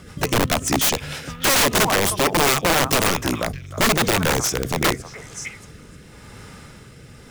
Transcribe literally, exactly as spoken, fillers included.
e impazzisce. Quindi ho proposto una, un'alternativa. Quale potrebbe essere, Federico?